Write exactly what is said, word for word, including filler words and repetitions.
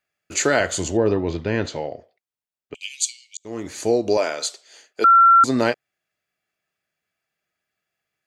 The tracks was where there was a dance hall. The dance hall was going full blast. It was a night.